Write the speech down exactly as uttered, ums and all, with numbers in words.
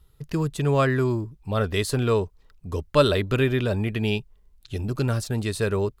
వలసెత్తి వచ్చినవాళ్ళు మన దేశంలో గొప్ప లైబ్రరీలన్నిటినీ ఎందుకు నాశనం చేసారో